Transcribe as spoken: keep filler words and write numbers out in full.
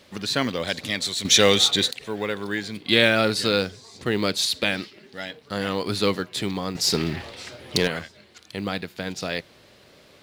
Over the summer, though, had to cancel some shows just for whatever reason? Yeah, I was uh, pretty much spent. Right. I know it was over two months, and, you know, in my defense, I